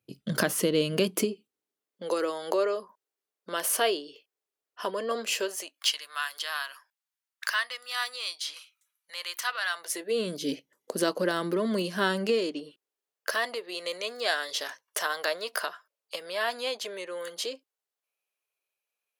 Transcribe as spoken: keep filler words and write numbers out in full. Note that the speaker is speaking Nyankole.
nka Serengeti, Ngorongoro, Masai hamwe n'omushozi Kilimanjaro. Kandi emyanya egi nereeta abarambuzi baingi kuza kurambura omu ihanga eri kandi baine n'enyanja Tanganyika. Emyanya egi mirungi